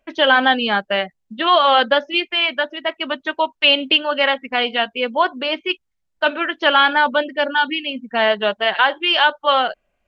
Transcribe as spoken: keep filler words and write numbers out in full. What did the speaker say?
चलाना नहीं आता है। जो अ, दसवीं से दसवीं तक के बच्चों को पेंटिंग वगैरह सिखाई जाती है, बहुत बेसिक कंप्यूटर चलाना बंद करना भी नहीं सिखाया जाता है आज भी। आप